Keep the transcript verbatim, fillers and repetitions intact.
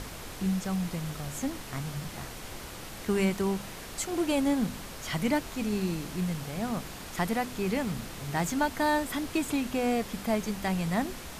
인정된 것은 아닙니다. 그 외에도 충북에는 자드락길이 있는데요. 자드락길은 나지막한 산기슭에 비탈진 땅에 난